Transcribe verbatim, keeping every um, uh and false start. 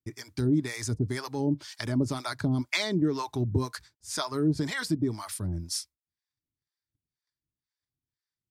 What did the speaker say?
in thirty days. It's available at amazon dot com and your local book sellers. And here's the deal, my friends.